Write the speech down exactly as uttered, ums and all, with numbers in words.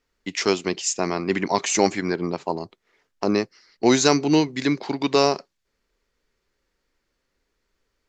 Hiç çözmek istemen. Ne bileyim aksiyon filmlerinde falan. Hani o yüzden bunu bilim kurguda